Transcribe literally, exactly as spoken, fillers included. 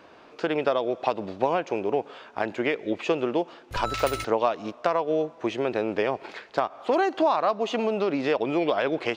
트림이다라고 봐도 무방할 정도로 안쪽에 옵션들도 가득가득 들어가 있다라고 보시면 되는데요. 자, 소렌토 알아보신 분들 이제 어느 정도 알고 계시